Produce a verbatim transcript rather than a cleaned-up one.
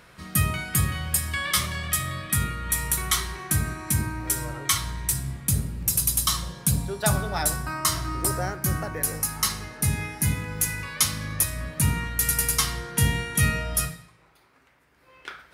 Chú trong hay ngoài không? Chú ta tắt đèn lên.